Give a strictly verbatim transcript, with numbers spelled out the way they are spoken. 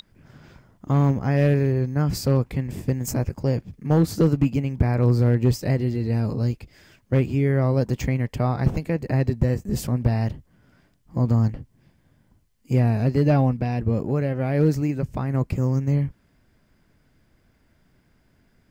Um, I edited enough so it can fit inside the clip. Most of the beginning battles are just edited out. Like, right here, I'll let the trainer talk. I think I, I did that, this one bad. Hold on. Yeah, I did that one bad, but whatever. I always leave the final kill in there.